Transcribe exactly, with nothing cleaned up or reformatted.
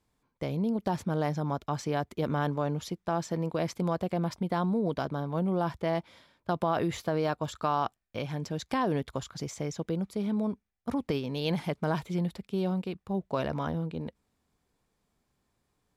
tein niin kuin täsmälleen samat asiat ja mä en voinut sitten taas, se niin kuin esti mua tekemästä mitään muuta. Että mä en voinut lähteä tapaa ystäviä, koska eihän se olisi käynyt, koska siis se ei sopinut siihen mun rutiiniin, että mä lähtisin yhtäkkiä johonkin poukkoilemaan johonkin